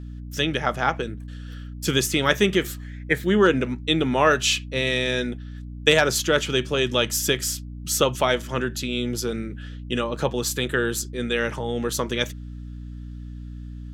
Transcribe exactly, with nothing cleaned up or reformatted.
thing to have happen to this team. I think if if we were into, into March and they had a stretch where they played like six sub five hundred teams and, you know, a couple of stinkers in there at home or something, I think